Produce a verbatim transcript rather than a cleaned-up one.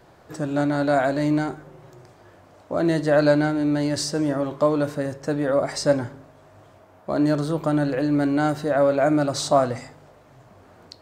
لنا لا علينا، وأن يجعلنا ممن يستمع القول فيتبع أحسنه، وأن يرزقنا العلم النافع والعمل الصالح.